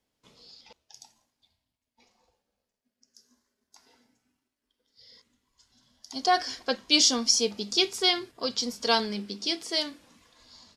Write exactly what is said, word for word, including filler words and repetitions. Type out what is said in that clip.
Итак, подпишем все петиции, очень странные петиции.